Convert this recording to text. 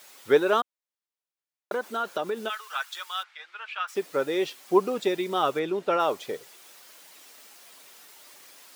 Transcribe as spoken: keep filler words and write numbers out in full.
વેલરામ ભારતના તમિલનાડુ રાજ્યમાં કેન્દ્રશાસિત પ્રદેશ પુડુચેરીમાં આવેલું તળાવ છે.